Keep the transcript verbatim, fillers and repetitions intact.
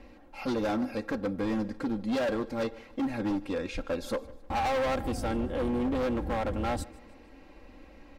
xilligan waxay ka dambeeyeen dekadu diyaar u tahay in habeenkii ay shaqayso. Awaarkiisan aynu indheena ku aragnaa